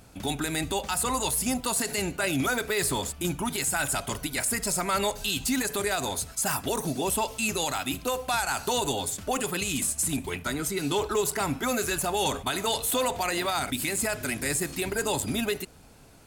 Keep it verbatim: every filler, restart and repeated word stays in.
Un complemento a solo doscientos setenta y nueve pesos. Incluye salsa, tortillas hechas a mano y chiles toreados. Sabor jugoso y doradito para todos. Pollo Feliz, cincuenta años siendo los campeones del sabor. Válido solo para llevar. Vigencia treinta de septiembre de dos mil veinte.